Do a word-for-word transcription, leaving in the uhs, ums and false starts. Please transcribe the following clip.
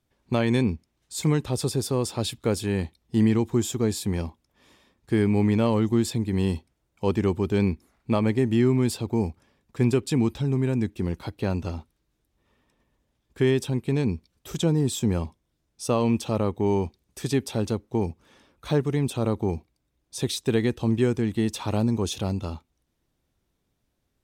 나이는 스물다섯에서 사십까지 임의로 볼 수가 있으며 그 몸이나 얼굴 생김이 어디로 보든 남에게 미움을 사고 근접지 못할 놈이란 느낌을 갖게 한다. 그의 장기는 투전이 있으며 싸움 잘하고 트집 잘 잡고 칼부림 잘하고 색시들에게 덤비어들기 잘하는 것이라 한다.